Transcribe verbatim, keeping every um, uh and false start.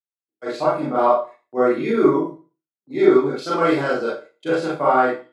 I was talking about where you, you, if somebody has a justified